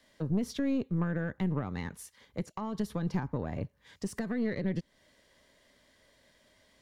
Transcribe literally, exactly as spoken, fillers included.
of mystery, murder, and romance. It's all just one tap away. Discover your inner